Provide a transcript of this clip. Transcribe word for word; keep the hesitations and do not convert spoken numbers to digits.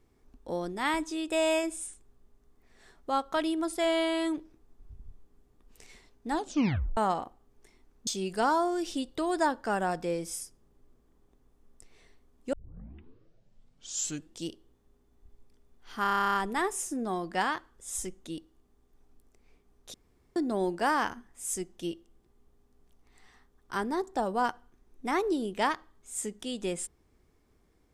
同じです。わかりません。なぜか違う人だからです。よ好き。話すのが好き。聞くのが好き。あなたは何が好きですか？